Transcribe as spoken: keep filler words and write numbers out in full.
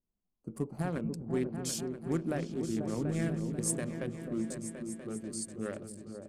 The propellant, which would likely be ammonia, is then fed through to the blood stream.